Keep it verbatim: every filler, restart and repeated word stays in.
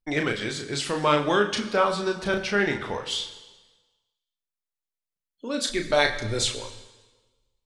images is from my Word two thousand ten training course. Let's get back to this one.